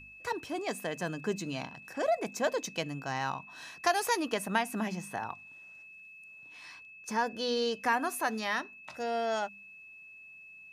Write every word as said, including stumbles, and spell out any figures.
한 편이었어요. 저는 그중에. 그런데 저도 죽겠는 거예요. 간호사님께서 말씀하셨어요. 저기 간호사님 그